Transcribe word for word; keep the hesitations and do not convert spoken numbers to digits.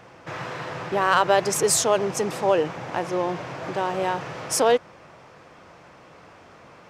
Ja, aber das ist schon sinnvoll. Also von daher soll